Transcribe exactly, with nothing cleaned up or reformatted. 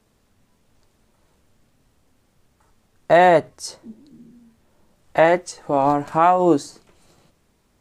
H. H for house.